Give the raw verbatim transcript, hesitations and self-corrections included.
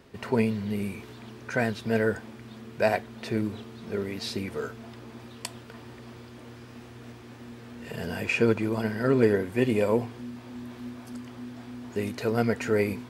between the transmitter back to the receiver. And I showed you on an earlier video the telemetry